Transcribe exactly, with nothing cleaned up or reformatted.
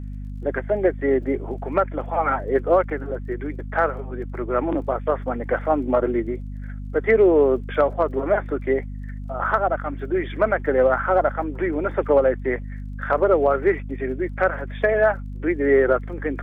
لکه څنګه چې د حکومت لخوا ادعا کېدله چې دوی د طرح او د پروګرامونو په اساس باندې کسان ګمارلي دي په تیرو شاوخوا دوه میاشتو کې هغه رقم چې دوی ژمنه کړې وه هغه رقم دوی ونه سو کولی چې خبره واضح کړي چې دوی طرح څه شی ده دوی د راتلونکي